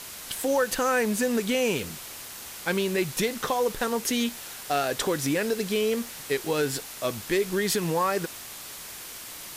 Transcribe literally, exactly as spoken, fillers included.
four times in the game. I mean, they did call a penalty uh, towards the end of the game. It was a big reason why the